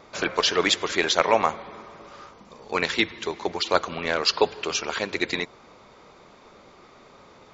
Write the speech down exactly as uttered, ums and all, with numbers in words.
por ser obispos fieles a Roma, o en Egipto, cómo está la comunidad de los coptos, o la gente que tiene